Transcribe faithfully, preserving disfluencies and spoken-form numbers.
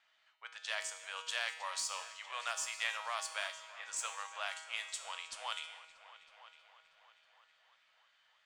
with the Jacksonville Jaguars, so you will not see Daniel Ross back in the silver and black in twenty twenty.